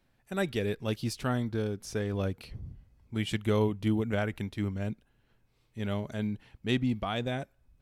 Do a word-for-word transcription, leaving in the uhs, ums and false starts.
And I get it. Like, he's trying to say, like, we should go do what Vatican two meant, you know, and maybe by that,